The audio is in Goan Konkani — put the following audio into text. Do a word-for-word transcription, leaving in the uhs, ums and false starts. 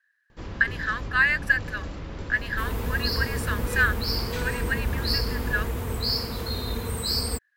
आनी हांव गायक जातलों आनी हांव बरीं बरीं सॉंग्सां बरीं बरीं म्युजीक दितलों.